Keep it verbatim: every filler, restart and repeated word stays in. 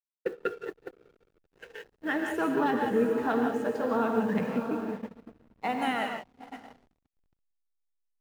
And I'm so glad that we've come such a long way. And that